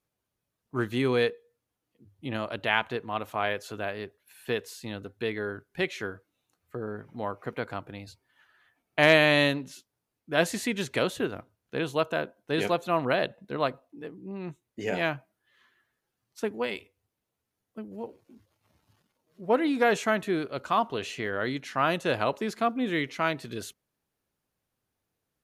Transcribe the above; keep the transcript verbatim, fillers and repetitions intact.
review it, you know, adapt it, modify it so that it fits, you know, the bigger picture for more crypto companies. And the S E C just ghosted them. They just left that, they just yep. left it on red. They're like, mm, yeah. yeah. It's like, wait, like, what, what are you guys trying to accomplish here? Are you trying to help these companies, or are you trying to just